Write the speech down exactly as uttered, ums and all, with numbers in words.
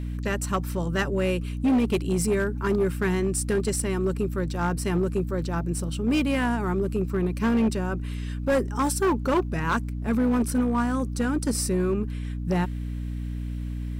That's helpful. That way you make it easier on your friends. Don't just say I'm looking for a job. Say I'm looking for a job in social media, or I'm looking for an accounting job. But also go back every once in a while. Don't assume that